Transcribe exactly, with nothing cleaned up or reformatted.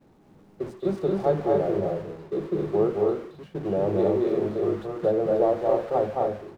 It's just a typo. If it works, you should now know it's seven o'clock.